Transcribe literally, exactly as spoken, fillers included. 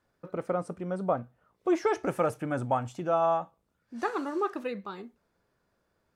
preferam să primesc bani. Păi și eu aș prefera să primesc bani, știi, dar... Da, normal că vrei bani.